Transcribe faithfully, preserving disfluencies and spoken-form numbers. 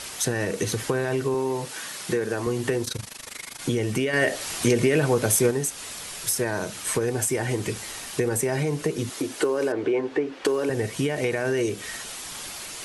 O sea, eso fue algo de verdad muy intenso. Y el día, y el día de las votaciones, o sea, fue demasiada gente, demasiada gente y, y todo el ambiente y toda la energía era de,